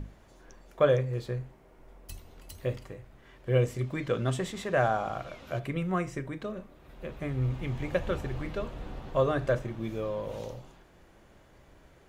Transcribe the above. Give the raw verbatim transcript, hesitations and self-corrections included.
¿Cuál es ese? Este. Pero el circuito, no sé si será... Aquí mismo hay circuito. ¿Implica esto el circuito? ¿O dónde está el circuito?